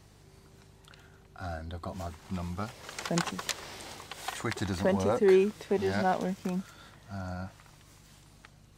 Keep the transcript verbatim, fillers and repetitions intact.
And I've got my number. twenty. Twitter doesn't work. twenty-three, Twitter's yeah. not working. Uh,